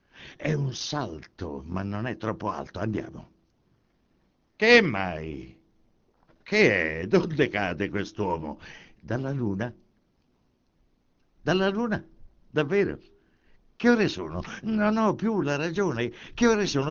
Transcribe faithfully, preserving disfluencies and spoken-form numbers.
È un salto, ma non è troppo alto. Andiamo. Che mai? Che è? Dove cade quest'uomo? Dalla luna? Dalla luna? Davvero? Che ore sono? Non ho più la ragione. Che ore sono?